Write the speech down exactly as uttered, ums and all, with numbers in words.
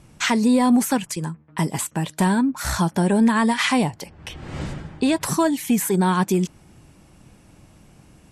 حلية مسرطنة، الأسبرتام خطر على حياتك. يدخل في صناعة